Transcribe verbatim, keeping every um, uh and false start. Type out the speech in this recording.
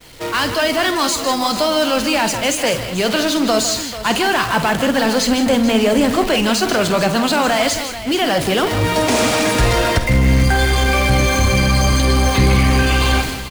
Actualizaremos como todos los días este y otros asuntos. ¿A qué hora? A partir de las dos y veinte en Mediodía Cope. Y nosotros lo que hacemos ahora es mirar al cielo.